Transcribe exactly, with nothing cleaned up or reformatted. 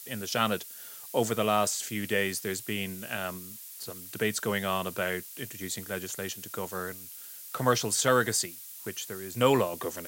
in the Seanad over the last few days, there's been um, some debates going on about introducing legislation to govern commercial surrogacy, which there is no law governing.